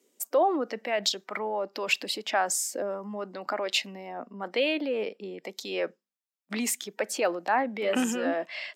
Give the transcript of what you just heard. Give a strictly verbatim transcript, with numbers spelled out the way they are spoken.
С том, вот опять же, про то, что сейчас э, модно укороченные модели и такие близкие по телу, да, без uh-huh.